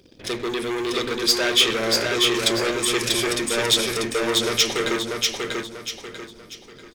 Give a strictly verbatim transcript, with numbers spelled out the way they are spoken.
I think when you when you look at the stat sheet, uh, I believe to win fifty fifty balls, I think that was much quicker, much quicker, much quicker, much quicker.